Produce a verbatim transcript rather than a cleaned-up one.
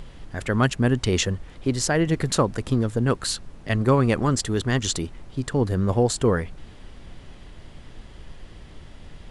After much meditation, he decided to consult the King of the Knooks, and going at once to his Majesty, he told him the whole story.